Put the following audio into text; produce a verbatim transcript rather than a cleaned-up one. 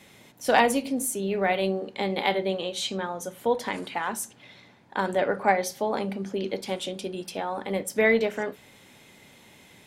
So as you can see, writing and editing H T M L is a full-time task um, that requires full and complete attention to detail, and it's very different